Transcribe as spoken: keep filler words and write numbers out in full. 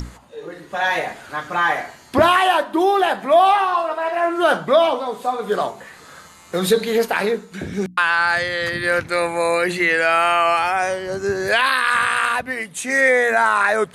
De praia, na praia. Praia do Leblon! Na praia do Leblon! Não, salve, vilão. Eu não sei porque você tá rindo. Ai, eu tô bom hoje não. Ai, meu Deus. Ah, mentira! Eu